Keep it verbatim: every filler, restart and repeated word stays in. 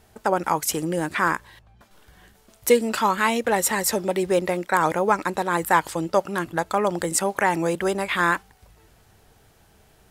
ตะวันออกเฉียงเหนือค่ะจึงขอให้ประชาชนบริเวณดังกล่าวระวังอันตรายจากฝนตกหนักและก็ลมกันโชกแรงไว้ด้วยนะคะ